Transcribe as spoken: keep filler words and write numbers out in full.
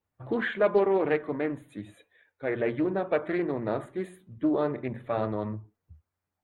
La kuŝlaboro rekomencis, kaj la juna patrino naskis duan infanon.